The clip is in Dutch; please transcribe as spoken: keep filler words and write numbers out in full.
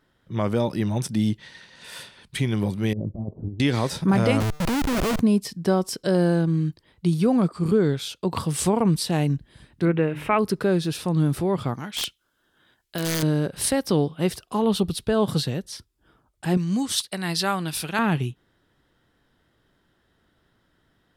Maar wel iemand die misschien een wat meer dier had. Maar uh, denk je ook niet dat um, die jonge coureurs ook gevormd zijn door de foute keuzes van hun voorgangers? Uh, Vettel heeft alles op het spel gezet. Hij moest en hij zou naar Ferrari.